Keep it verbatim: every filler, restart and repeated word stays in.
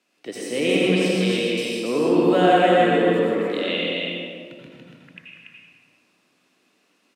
The same mistakes over and over again.